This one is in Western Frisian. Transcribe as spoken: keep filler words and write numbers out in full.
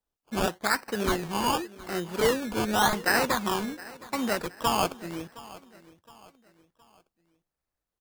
Hja pakte myn hân en wreau dy my by de hand omdat ik kâld wie.